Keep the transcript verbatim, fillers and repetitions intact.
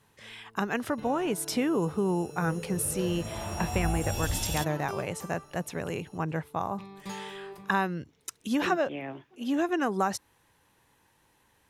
Um, and for boys too, who um, can see a family that works together that way. So that that's really wonderful. Um, you Thank have a you. you have an illustrious